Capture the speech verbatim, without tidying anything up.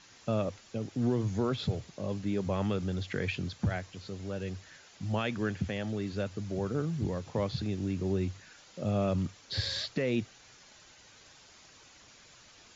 uh, a reversal of the Obama administration's practice of letting migrant families at the border who are crossing illegally um, stay